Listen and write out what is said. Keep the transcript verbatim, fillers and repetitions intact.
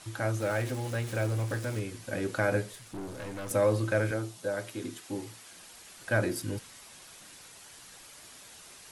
casar e já vão dar entrada no apartamento. Aí o cara, tipo, aí nas aulas o cara já dá aquele, tipo, cara, isso não